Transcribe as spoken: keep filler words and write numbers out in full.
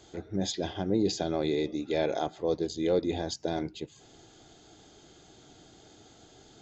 مثل همه صنایع دیگر افراد زیادی هستند که